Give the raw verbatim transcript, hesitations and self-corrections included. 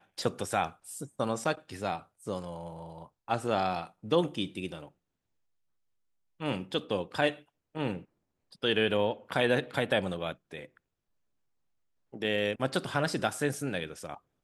ちょっとさ、そそのさっきさ、その、朝、ドンキ行ってきたの。うん、ちょっと買い、うん、ちょっといろいろ買いだ、買いたいものがあって。で、まあちょっと話脱線するんだけどさ、